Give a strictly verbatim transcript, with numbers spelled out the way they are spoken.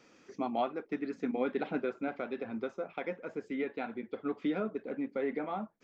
اسمها معادله بتدرس المواد اللي احنا درسناها في اعدادي هندسه، حاجات اساسيات يعني بيمتحنوك فيها، بتقدم في اي جامعه